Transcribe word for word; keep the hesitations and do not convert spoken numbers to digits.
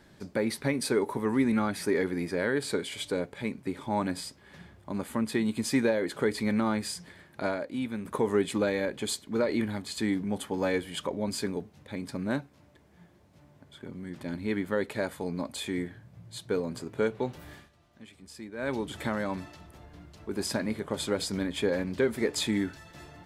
The base paint, so it'll cover really nicely over these areas. So it's just uh, paint the harness on the front here, and you can see there it's creating a nice uh, even coverage layer just without even having to do multiple layers. We've just got one single paint on there. Let's go move down here, be very careful not to spill onto the purple. As you can see there, we'll just carry on with this technique across the rest of the miniature, and don't forget to